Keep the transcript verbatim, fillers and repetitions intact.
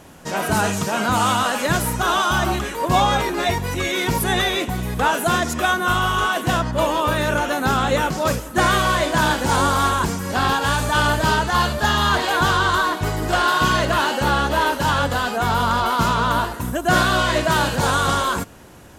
Казачка Надя станет вольной птицей, казачка Надя, пой, родная, пой, дай-да-да, да-да-да-да-да-да, дай-да-да-да-да-да-да, дай-да-да.